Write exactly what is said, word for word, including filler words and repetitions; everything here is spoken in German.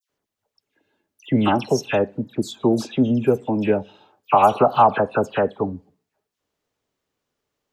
Die Mantelseiten bezog sie wieder von der Basler Arbeiter-Zeitung.